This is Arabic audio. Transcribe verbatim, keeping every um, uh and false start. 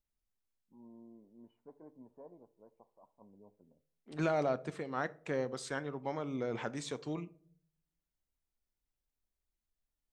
مم، مش فكرة مثالي، بس بقيت شخص أحسن مليون في المية. لا لا اتفق معاك، بس يعني ربما الحديث يطول.